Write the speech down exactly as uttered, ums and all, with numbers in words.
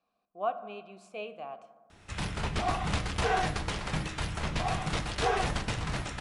What made you say that?